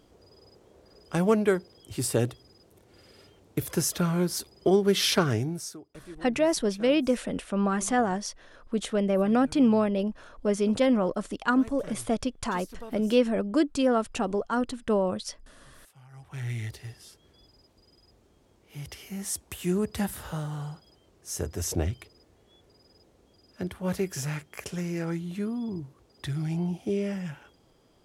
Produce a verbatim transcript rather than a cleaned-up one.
I wonder, he said, if the stars always shine so everyone... Her dress was very different from Marcella's, which when they were not in mourning was in general of the ample aesthetic type and gave her a good deal of trouble out of doors. Far away it is. It is beautiful, said the snake. And what exactly are you doing here?